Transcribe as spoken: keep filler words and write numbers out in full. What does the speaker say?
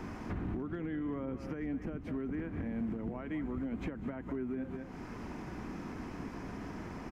We're going to uh, stay in touch with you, and uh, Whitey, we're going to check back with you